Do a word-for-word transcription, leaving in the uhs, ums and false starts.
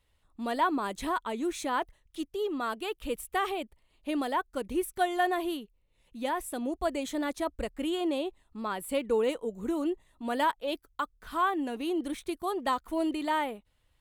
मला माझ्या आयुष्यात किती मागे खेचताहेत हे मला कधीच कळलं नाही. या समुपदेशनाच्या प्रक्रियेने माझे डोळे उघडून मला एक अख्खा नवीन दृष्टिकोन दाखवून दिलाय.